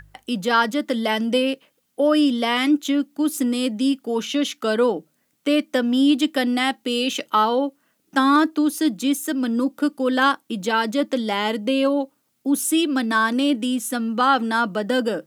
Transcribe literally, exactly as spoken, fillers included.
इजाजत लैंदे होई लैन च घुसने दी कोशश करो ते तमीज कन्नै पेश आओ तां तुस जिस मनुक्ख कोला इजाजत लै'रदे ओ उस्सी मनाने दी संभावना बधग।